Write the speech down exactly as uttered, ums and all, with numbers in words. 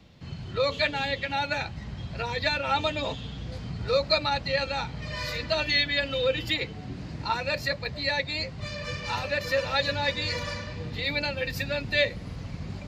ಲೋಕನಾಯಕನಾದ ರಾಜಾರಾಮನು ಲೋಕಮಾತೆಯಾದ ಸೀತಾದೇವಿಯನ್ನು ವರಿಸಿ ಆದರ್ಶ ಪತಿಯಾಗಿ ಆದರ್ಶ ರಾಜನಾಗಿ ಜೀವನ ನಡೆಸಿದಂತೆ